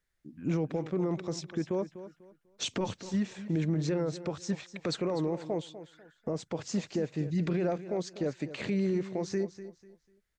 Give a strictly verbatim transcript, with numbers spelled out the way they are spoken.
Je reprends un peu le même principe que toi. Sportif, mais je me dirais un sportif, parce que là, on est en France. Un sportif qui a fait vibrer la France, qui a fait crier les Français.